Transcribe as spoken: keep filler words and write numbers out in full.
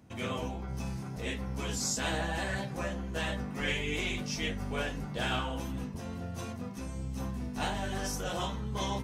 Go. It was sad when that great ship went down, as the humble